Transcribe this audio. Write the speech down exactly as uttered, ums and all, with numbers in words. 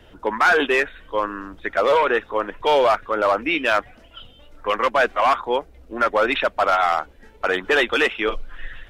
con baldes, con secadores, con escobas, con lavandinas, con ropa de trabajo, una cuadrilla para, para limpiar el colegio.